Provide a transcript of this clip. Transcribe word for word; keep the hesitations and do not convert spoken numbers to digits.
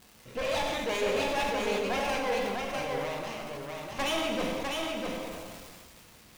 Day after day, week after week, month after week, month after week, finally, finally,